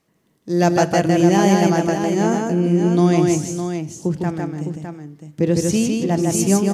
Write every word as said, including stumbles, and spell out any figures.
La paternidad y la maternidad no es, justamente, justamente. Pero sí la misión